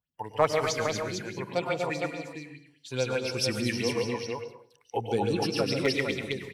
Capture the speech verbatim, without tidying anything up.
Πρωτάθλημα στην Ελλάδα, ο Μπελούτσι τα λίγα